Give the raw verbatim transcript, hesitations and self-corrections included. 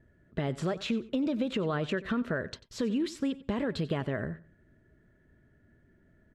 Beds let you individualize your comfort, so you sleep better together.